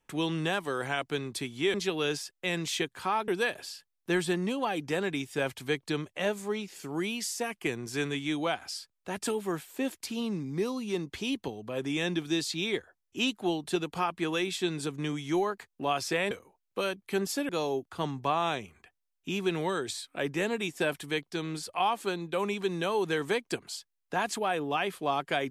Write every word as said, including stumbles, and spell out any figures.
will never happen to you. Los Angeles and Chicago. This. There's a new identity theft victim every three seconds in the U S That's over fifteen million people by the end of this year, equal to the populations of New York, Los Angeles. But consider go combined. Even worse, identity theft victims often don't even know they're victims. That's why LifeLock I